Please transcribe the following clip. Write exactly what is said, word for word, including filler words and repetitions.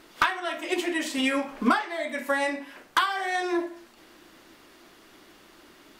I would like to introduce to you my very good friend, Aaron